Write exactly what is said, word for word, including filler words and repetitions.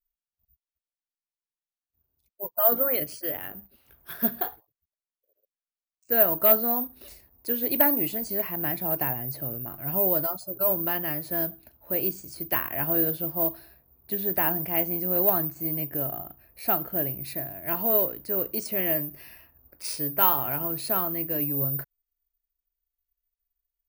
我高中也是啊。对，我高中就是一般女生其实还蛮少打篮球的嘛，然后我当时跟我们班男生会一起去打，然后有的时候就是打得很开心，就会忘记那个上课铃声，然后就一群人迟到，然后上那个语文课。